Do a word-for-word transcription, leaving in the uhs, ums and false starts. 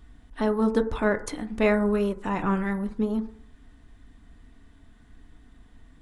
I will depart and bear away thy honor with me.